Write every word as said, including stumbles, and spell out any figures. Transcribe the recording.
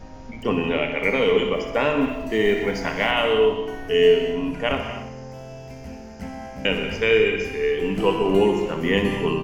con la carrera de hoy bastante rezagado, eh, un cara de Mercedes, eh, un Toto Wolff también con